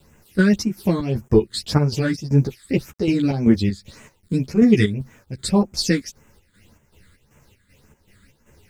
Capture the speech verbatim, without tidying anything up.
thirty-five books translated into fifteen languages, including a top six